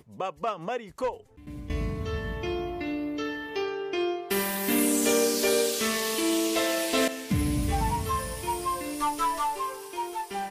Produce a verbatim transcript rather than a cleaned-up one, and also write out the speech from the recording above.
Baba Mariko.